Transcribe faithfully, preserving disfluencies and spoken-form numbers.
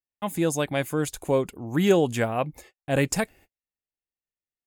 Now feels like my first, quote, real job at a tech